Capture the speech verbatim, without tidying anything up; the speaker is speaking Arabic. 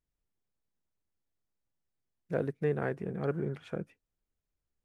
لا، الاتنين عادي يعني، عربي وانجليش عادي.